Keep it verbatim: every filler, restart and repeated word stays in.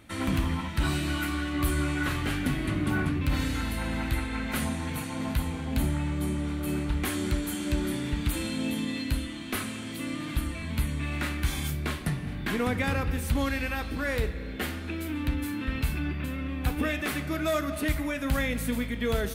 You know, I got up this morning and I prayed. I prayed that the good Lord would take away the rain so we could do our